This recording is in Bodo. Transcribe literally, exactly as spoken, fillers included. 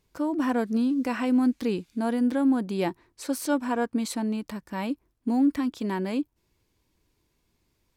खौ भारतनि गाहाय मन्त्री नरेन्द्र म'दीआ स्वच्छ भारत मिशननि थाखाय मुं थांखिनानै